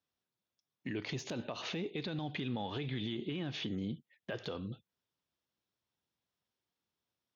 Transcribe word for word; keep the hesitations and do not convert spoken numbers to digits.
Le cristal parfait est un empilement régulier et infini d'atomes.